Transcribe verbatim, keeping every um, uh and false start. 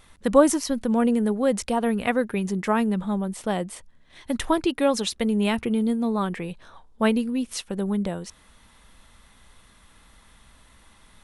The boys have spent the morning in the woods gathering evergreens and drawing them home on sleds, and twenty girls are spending the afternoon in the laundry, winding wreaths for the windows.